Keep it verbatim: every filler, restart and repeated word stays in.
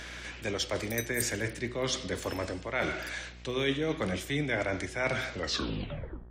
de los patinetes eléctricos de forma temporal. Todo ello con el fin de garantizar la seguridad.